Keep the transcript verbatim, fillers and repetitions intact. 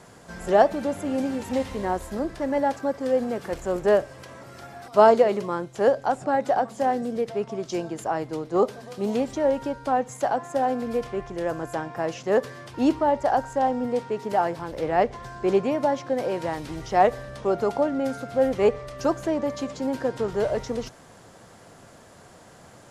Ziraat Odası Yeni Hizmet Binası'nın temel atma törenine katıldı. Vali Ali Mantı, AK Parti Aksaray Milletvekili Cengiz Aydoğdu, Milliyetçi Hareket Partisi Aksaray Milletvekili Ramazan Kaşlı, İYİ Parti Aksaray Milletvekili Ayhan Erel, Belediye Başkanı Evren Dinçer, protokol mensupları ve çok sayıda çiftçinin katıldığı açılış